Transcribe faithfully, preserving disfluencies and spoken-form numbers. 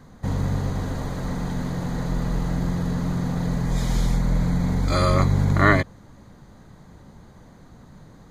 Uh, alright.